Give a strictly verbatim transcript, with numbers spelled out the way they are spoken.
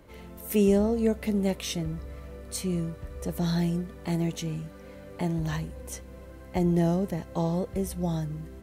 Feel your connection to divine energy and light, and know that all is one.